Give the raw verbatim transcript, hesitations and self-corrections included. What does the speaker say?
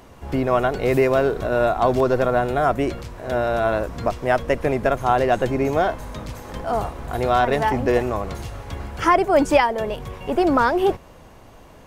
තියෙනවා නම් ඒ දේවල් අවබෝධ කරගන්න අපි මෙයත් එක්ක නිතර කාලේ ගත කිරීම අනිවාර්යෙන් සිද්ධ වෙන්න ඕනේ. හරි පුංචි යාළුවනේ. ඉතින් මං